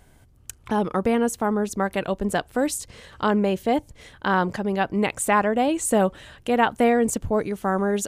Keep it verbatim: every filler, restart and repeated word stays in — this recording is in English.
Um, Urbana's Farmers Market opens up first on May fifth, um, coming up next Saturday. So get out there and support your farmers